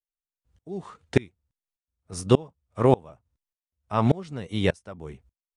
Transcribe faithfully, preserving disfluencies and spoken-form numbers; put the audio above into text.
Ух ты! Здорово! А можно и я с тобой?